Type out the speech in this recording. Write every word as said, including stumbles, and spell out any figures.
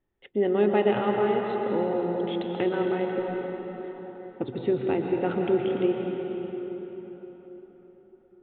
Ich bin ja neu bei der Arbeit und statt einarbeiten, also beziehungsweise die Sachen durchzulesen